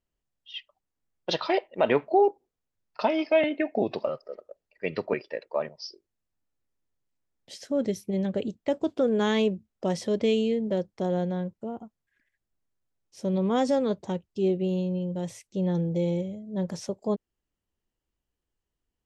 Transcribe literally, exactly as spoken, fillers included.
じゃあ、かい、まあ旅行、海外旅行とかだったら、逆にどこ行きたいとかあります？そうですね。なんか行ったことない場所で言うんだったら、なんか、その魔女の宅急便が好きなんで、なんかそこ